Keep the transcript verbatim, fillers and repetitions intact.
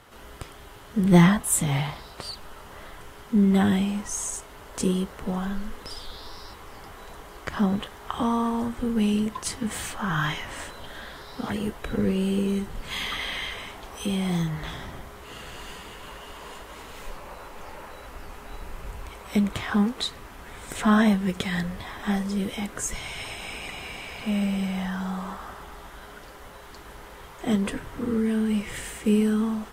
That's it. Nice deep ones. Count all the way to five while you breathe in and count five again as you exhale and really feel